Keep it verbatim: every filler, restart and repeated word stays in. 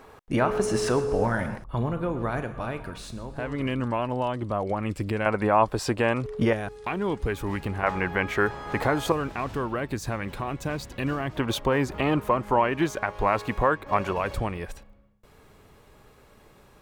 The office is so boring. I want to go ride a bike or snowboard. Having an inner monologue about wanting to get out of the office again? Yeah. I know a place where we can have an adventure. The Kaiserslautern Outdoor Rec is having contests, interactive displays, and fun for all ages at Pulaski Park on July twentieth.